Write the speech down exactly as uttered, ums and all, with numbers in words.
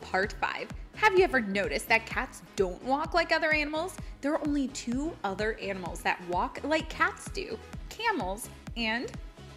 Part five. Have you ever noticed that cats don't walk like other animals? There are only two other animals that walk like cats do: camels and